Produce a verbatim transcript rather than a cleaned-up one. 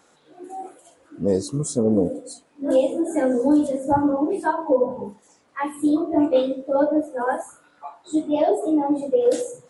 Mesmo sendo muitas. Mesmo sendo muitas, formam um só corpo. Assim também todos nós, judeus e não judeus,